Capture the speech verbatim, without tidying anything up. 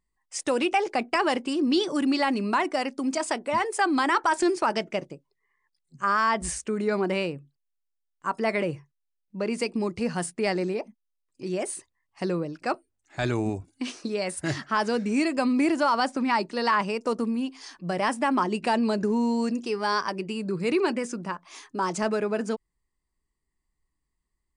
Storytel कट्ट्यावरती मी उर्मिला निंबाळकर तुमच्या सगळ्यांचं मनापासून स्वागत करते. आज स्टुडिओमध्ये आपल्याकडे बरीच एक मोठी हस्ती आलेली आहे. Yes, hello, welcome. Hello. Yes, हा जो धीर गंभीर जो आवाज तुम्ही ऐकलेला आहे तो तुम्ही बऱ्याचदा मालिकांमधून किंवा अगदी दुहेरीमध्ये सुद्धा माझ्याबरोबर जो